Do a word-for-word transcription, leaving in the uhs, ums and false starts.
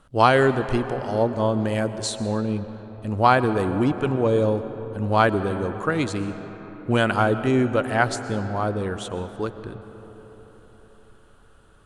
Why are the people all gone mad this morning? And why do they weep and wail? And why do they go crazy? When I do but ask them why they are so afflicted.